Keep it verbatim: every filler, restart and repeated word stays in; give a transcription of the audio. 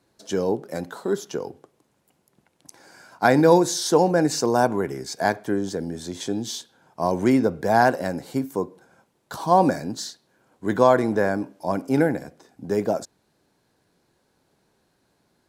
Job and curse Job. I know so many celebrities, actors, and musicians uh, read the bad and hateful comments regarding them on internet. They got